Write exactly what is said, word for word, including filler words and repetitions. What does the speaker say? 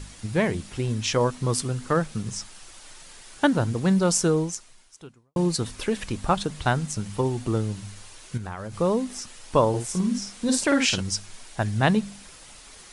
very clean short muslin curtains. And on the windowsills stood rows of thrifty potted plants in full bloom, marigolds, balsams, nasturtiums, and many